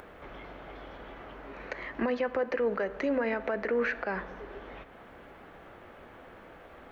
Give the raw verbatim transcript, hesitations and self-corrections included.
Моя подруга, ты моя подружка.